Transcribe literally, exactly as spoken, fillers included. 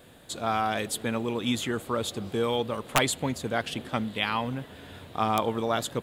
Uh, it's been a little easier for us to build. Our price points have actually come down uh, over the last couple